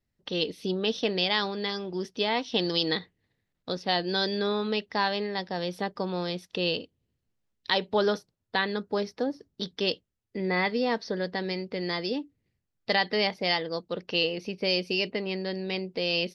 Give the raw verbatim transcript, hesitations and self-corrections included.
que sí me genera una angustia genuina. O sea, no, no me cabe en la cabeza cómo es que hay polos tan opuestos y que nadie, absolutamente nadie, trate de hacer algo, porque si se sigue teniendo en mente